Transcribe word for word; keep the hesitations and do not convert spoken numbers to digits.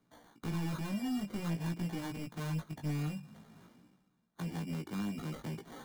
But I was wondering if you might happen to have any plans for tomorrow. I have no time, but it's like